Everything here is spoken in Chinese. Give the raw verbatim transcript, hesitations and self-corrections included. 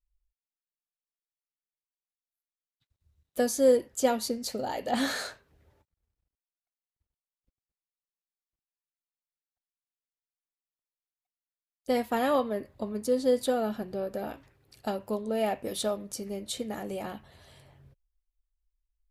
都是教训出来的。对，反正我们我们就是做了很多的呃攻略啊，比如说我们今天去哪里啊，